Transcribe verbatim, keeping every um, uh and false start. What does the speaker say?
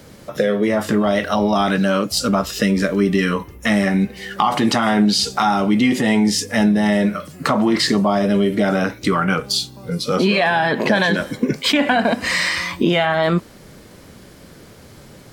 there, we have to write a lot of notes about the things that we do. And oftentimes uh, we do things and then a couple weeks go by and then we've got to do our notes. And so that's yeah, kind of. yeah. Yeah. And